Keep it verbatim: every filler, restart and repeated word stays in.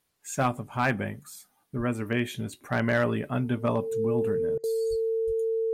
South of Highbanks, the reservation is primarily undeveloped wilderness.